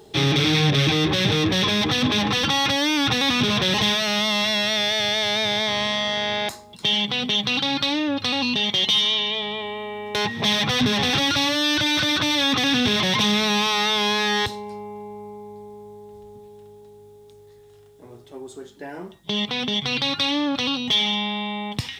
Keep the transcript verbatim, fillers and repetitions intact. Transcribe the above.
Toggle switch down.